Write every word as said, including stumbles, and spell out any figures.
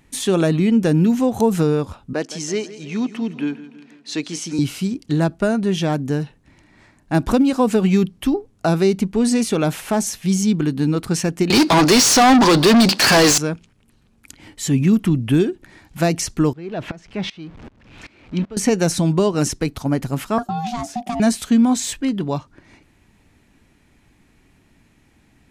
sur la Lune d'un nouveau rover baptisé Yutu deux, ce qui signifie « lapin de jade ». Un premier rover Yutu avait été posé sur la face visible de notre satellite en décembre deux mille treize. Ce Yutu deux va explorer la face cachée. Il possède à son bord un spectromètre infrarouge, un instrument suédois